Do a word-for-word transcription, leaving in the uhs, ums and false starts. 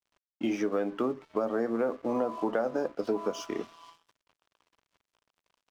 i joventut va rebre una acurada educació.